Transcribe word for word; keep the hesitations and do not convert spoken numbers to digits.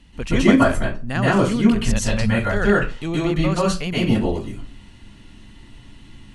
But you, but you my friend, now, now if you would consent to make our third, it would be most amiable of you.